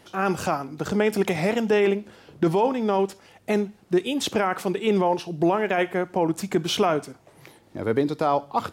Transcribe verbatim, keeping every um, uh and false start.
aangaan. De gemeentelijke herindeling, de woningnood en de inspraak van de inwoners op belangrijke politieke besluiten. Ja, we hebben in totaal